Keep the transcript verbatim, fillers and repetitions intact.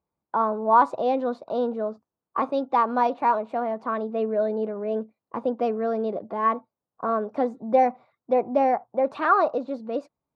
um, Los Angeles Angels. I think that Mike Trout and Shohei Ohtani, they really need a ring. I think they really need it bad, um, because their their their their talent is just basically